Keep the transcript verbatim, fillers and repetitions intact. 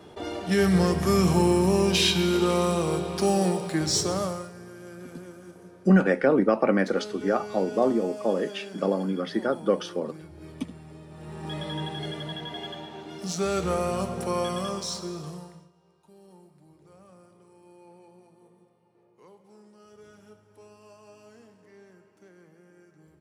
ये मदहोश रातों के साए. Una beca li va permetre estudiar al Balliol College de la Universitat d'Oxford.